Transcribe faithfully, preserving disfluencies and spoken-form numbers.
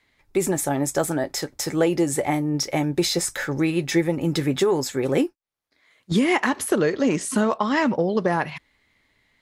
business owners, doesn't it, to, to leaders and ambitious, career-driven individuals, really. Yeah, absolutely. So I am all about